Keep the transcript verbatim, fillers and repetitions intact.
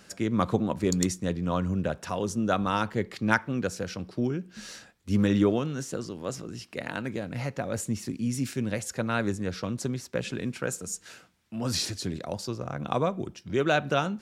geben. Mal gucken, ob wir im nächsten Jahr die neunhunderttausender-Marke knacken. Das wäre schon cool. Die Million ist ja sowas, was ich gerne, gerne hätte, aber es ist nicht so easy für einen Rechtskanal. Wir sind ja schon ziemlich Special Interest. Das muss ich natürlich auch so sagen. Aber gut, wir bleiben dran.